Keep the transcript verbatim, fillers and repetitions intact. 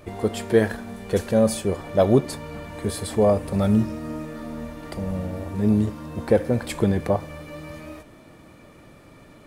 Quand tu perds quelqu'un sur la route, que ce soit ton ami, ton ennemi ou quelqu'un que tu connais pas,